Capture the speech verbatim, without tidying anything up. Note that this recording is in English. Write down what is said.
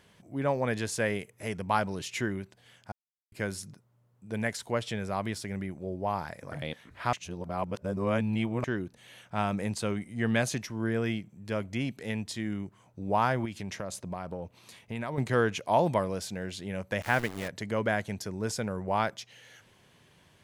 we don't want to just say, hey, the Bible is truth, because the next question is obviously going to be, well, why? Like, right. How chill about but the new truth? Um, and so your message really dug deep into why we can trust the Bible. And I would encourage all of our listeners, you know, if they haven't yet, to go back and to listen or watch